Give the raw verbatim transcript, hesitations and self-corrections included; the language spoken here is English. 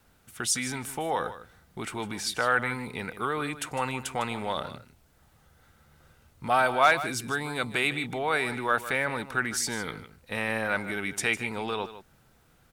for season four, which will be starting in early twenty twenty-one. My wife is bringing a baby boy into our family pretty soon, and I'm going to be taking a little